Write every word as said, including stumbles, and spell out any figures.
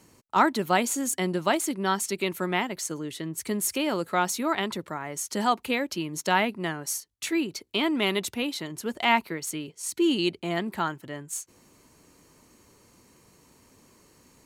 Our devices and device-agnostic informatics solutions can scale across your enterprise to help care teams diagnose, treat, and manage patients with accuracy, speed, and confidence.